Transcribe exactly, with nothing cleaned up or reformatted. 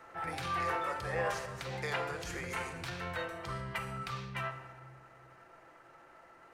in the tree.